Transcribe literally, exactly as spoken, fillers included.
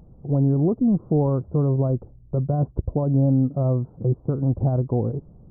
when you're looking for sort of like the best plugin of a certain category,